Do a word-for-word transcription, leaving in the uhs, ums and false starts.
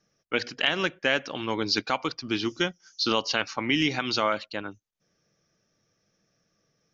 werd het eindelijk tijd om nog eens de kapper te bezoeken, zodat zijn familie hem zou herkennen.